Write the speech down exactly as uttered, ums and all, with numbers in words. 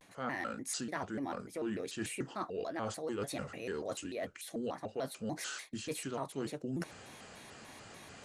饭吃一大堆嘛，就有些虚胖。我那个时候为了减肥，我也从网上或者从一些渠道做一些功课。